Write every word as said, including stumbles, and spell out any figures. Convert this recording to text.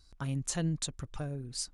I intend to propose.